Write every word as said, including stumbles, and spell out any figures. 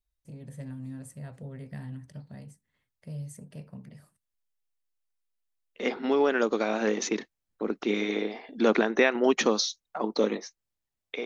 inscribirse en la universidad pública de nuestro país, que sí que complejo. Es muy bueno lo que acabas de decir, porque lo plantean muchos autores.